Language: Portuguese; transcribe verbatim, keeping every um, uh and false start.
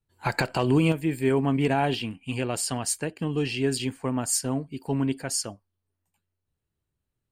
A Catalunha viveu uma miragem em relação às tecnologias de informação e comunicação.